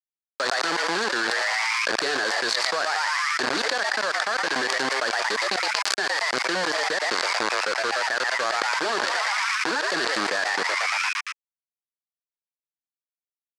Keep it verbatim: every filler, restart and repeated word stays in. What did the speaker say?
by some polluters, again as discussed. And we've got to cut our carbon emissions by fifty percent within this decade for, for catastrophic warming. We're not going to do that with